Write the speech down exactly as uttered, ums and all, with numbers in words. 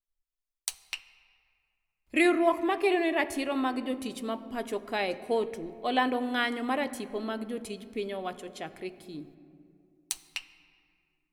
Riwruok makedo ne ratiro mag jotich ma pacho kae kotu olando ng'anyo mar tipo mag jotij piny owacho chakre kiny.